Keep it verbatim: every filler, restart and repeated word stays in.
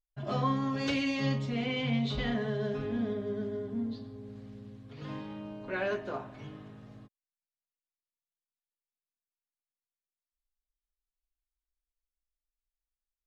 Only attentions. これあれだったわ。